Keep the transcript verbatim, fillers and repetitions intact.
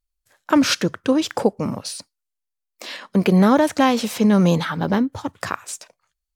am Stück durchgucken muss. Und genau das gleiche Phänomen haben wir beim Podcast.